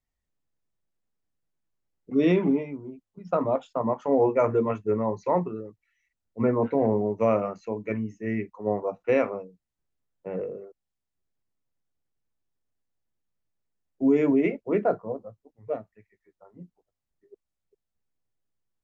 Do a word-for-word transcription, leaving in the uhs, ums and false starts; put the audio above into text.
Oui, oui, oui, oui, ça marche, ça marche. On regarde le match demain ensemble. En même temps, on va s'organiser, comment on va faire. Euh, oui, oui, oui, d'accord, d'accord. On va appeler quelques amis.